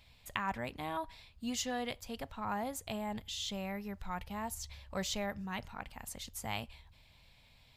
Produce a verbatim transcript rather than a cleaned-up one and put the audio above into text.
ad right now, you should take a pause and share your podcast, or share my podcast, I should say,